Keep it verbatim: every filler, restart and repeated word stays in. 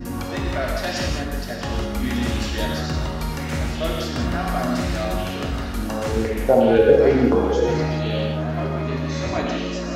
Think about testing their potential using these reactors and focusing on how balanced they are. Some of the